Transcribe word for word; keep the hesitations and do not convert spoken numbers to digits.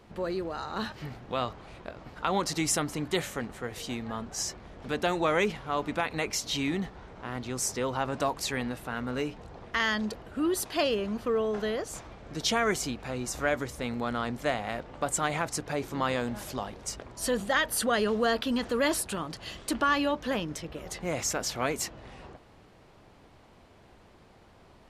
Boy, you are. Well, uh, I want to do something different for a few months. But don't worry, I'll be back next June, and you'll still have a doctor in the family. And who's paying for all this? The charity pays for everything when I'm there, but I have to pay for my own flight. So that's why you're working at the restaurant, to buy your plane ticket? Yes, that's right.